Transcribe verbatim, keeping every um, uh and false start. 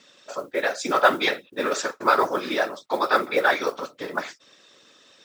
frontera, sino también de los hermanos bolivianos, como también hay otros temas